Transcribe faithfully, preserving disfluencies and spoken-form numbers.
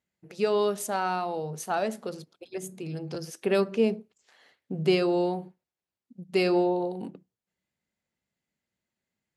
nerviosa o, ¿sabes? Cosas por el estilo. Entonces creo que debo, debo